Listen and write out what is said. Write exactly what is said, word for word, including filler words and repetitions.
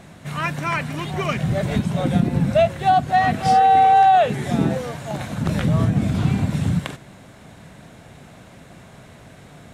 On time, you look good. Let's go, Packers!